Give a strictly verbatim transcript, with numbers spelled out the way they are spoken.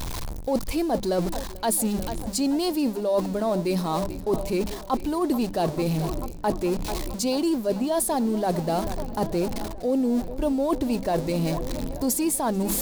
ਉੱਥੇ ਮਤਲਬ ਅਸੀਂ ਜਿੰਨੇ ਵੀ ਵਲੌਗ ਬਣਾਉਂਦੇ ਹਾਂ ਉੱਥੇ ਅਪਲੋਡ ਵੀ ਕਰਦੇ ਹਾਂ ਅਤੇ ਜਿਹੜੀ ਵਧੀਆ ਸਾਨੂੰ ਲੱਗਦਾ ਅਤੇ ਉਹਨੂੰ ਪ੍ਰਮੋਟ ਵੀ ਕਰਦੇ ਹਾਂ। ਤੁਸੀਂ ਸਾਨੂੰ